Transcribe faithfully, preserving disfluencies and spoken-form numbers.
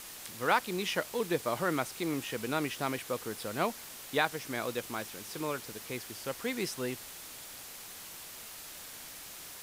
And similar to the case we saw previously,